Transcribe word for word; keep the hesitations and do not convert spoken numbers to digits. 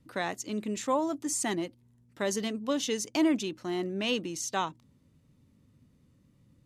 Democrats in control of the Senate, President Bush's energy plan may be stopped.